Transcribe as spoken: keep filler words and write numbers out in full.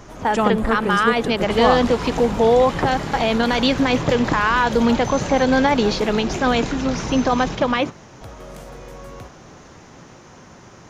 Pra John trancar Perkins mais minha garganta, eu fico rouca, é, meu nariz mais trancado, muita coceira no nariz. Geralmente são esses os sintomas que eu mais